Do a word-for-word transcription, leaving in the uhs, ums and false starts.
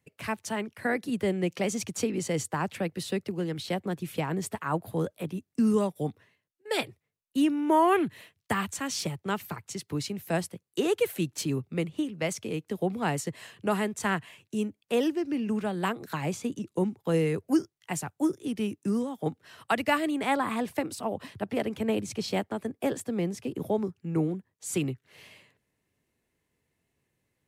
kaptajn Kirk i den klassiske tv-serie Star Trek besøgte William Shatner de fjerneste afkrog af de ydre rum. Men i morgen, der tager Shatner faktisk på sin første ikke-fiktive, men helt vaskeægte rumrejse, når han tager en elleve minutter lang rejse i um, øh, ud, altså ud i det ydre rum. Og det gør han i en alder af halvfems år, der bliver den kanadiske Shatner den ældste menneske i rummet nogensinde.